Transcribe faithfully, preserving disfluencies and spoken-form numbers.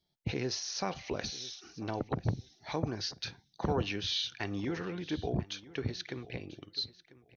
He is selfless, noble, honest, courageous, and utterly devoted to his companions.